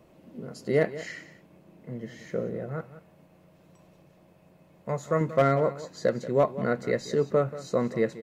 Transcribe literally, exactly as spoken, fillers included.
And that's the etch. Let me just show you that. Also from Finalox, seventy watt, N R T S Super, Son T S